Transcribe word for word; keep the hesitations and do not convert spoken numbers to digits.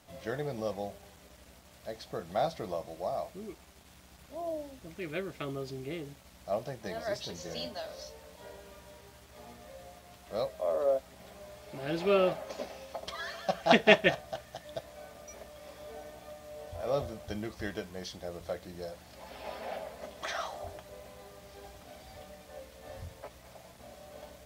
Journeyman level. Expert Master level, wow. Ooh. Oh, I don't think I've ever found those in game. I don't think they I've exist in game. I've never actually seen those. Well, alright. Might as well. I love that the nuclear detonation have affected yet.